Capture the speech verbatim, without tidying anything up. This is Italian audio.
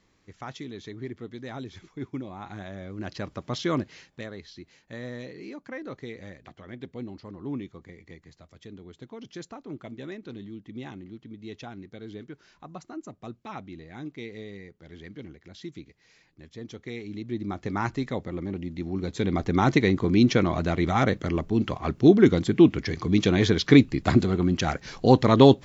È facile seguire i propri ideali se poi uno ha eh, una certa passione per essi. Eh, io credo che, eh, naturalmente poi non sono l'unico che, che, che sta facendo queste cose, c'è stato un cambiamento negli ultimi anni, negli ultimi dieci anni per esempio, abbastanza palpabile anche eh, per esempio nelle classifiche, nel senso che i libri di matematica o perlomeno di divulgazione matematica incominciano ad arrivare per l'appunto al pubblico anzitutto, cioè incominciano a essere scritti, tanto per cominciare, o tradotti